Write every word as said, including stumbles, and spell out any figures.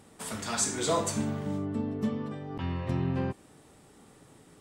Fantastic result.